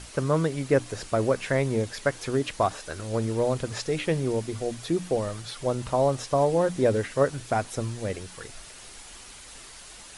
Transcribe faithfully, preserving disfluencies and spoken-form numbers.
The moment you get this, by what train you expect to reach Boston. When you roll into the station, you will behold two forms, one tall and stalwart, the other short and fatsome, waiting for you.